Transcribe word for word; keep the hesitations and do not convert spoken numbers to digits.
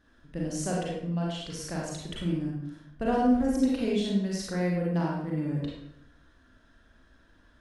been a subject much discussed between them, but on the present occasion Miss Grey would not renew it.